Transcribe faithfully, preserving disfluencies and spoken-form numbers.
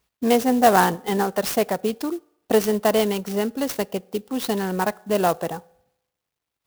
Més endavant, en el tercer capítol, presentarem exemples d'aquest tipus en el marc de l'òpera.